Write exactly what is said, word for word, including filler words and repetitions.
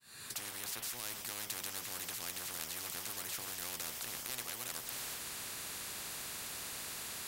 Even if it's like going to a dinner party to find your friends, you look over everybody's shoulder and go, oh, that thing. Anyway, whatever.